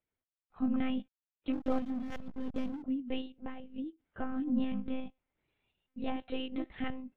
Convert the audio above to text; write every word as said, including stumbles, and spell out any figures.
Hôm nay, chúng tôi hân hạnh gửi đến quý vị bài viết có nhan đề Giá trị đức hạnh